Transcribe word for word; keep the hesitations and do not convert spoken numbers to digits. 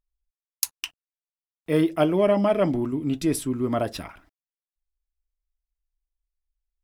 Ei aluora mar rambulu nitie sulwe marachar.